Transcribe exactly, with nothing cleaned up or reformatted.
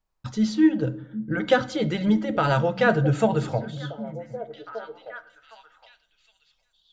Partie sud, le quartier est délimité par la rocade de Fort-de-France.